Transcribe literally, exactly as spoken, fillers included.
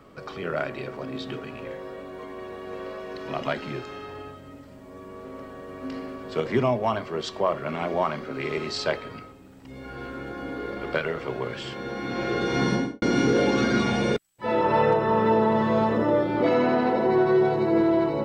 a clear idea of what he's doing here. A lot like you. So if you don't want him for a squadron, I want him for the eighty-second. For better or for worse.